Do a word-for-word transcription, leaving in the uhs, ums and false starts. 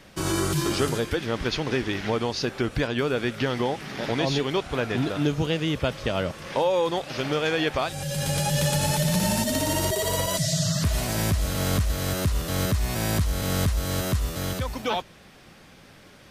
Je me répète, j'ai l'impression de rêver. Moi, dans cette période avec Guingamp, on est on sur est... une autre planète. Là. Ne vous réveillez pas, Pierre, alors. Oh non, je ne me réveillais pas. En Coupe d'Europe.